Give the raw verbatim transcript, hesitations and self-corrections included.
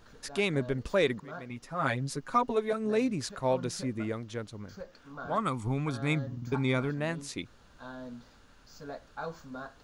This game had been played a great many times. A couple of young ladies called to see the young gentleman, one of whom was named and the other Nancy. And select Alpha Mac